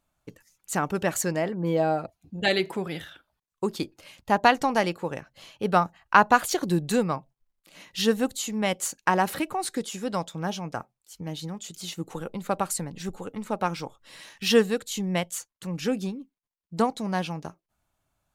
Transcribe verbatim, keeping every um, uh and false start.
C'est un peu personnel, mais heu D'aller courir. OK, tu as pas le temps d'aller courir. Eh ben, à partir de demain, je veux que tu mettes à la fréquence que tu veux dans ton agenda. Imaginons, tu te dis: «Je veux courir une fois par semaine, je veux courir une fois par jour». Je veux que tu mettes ton jogging dans ton agenda.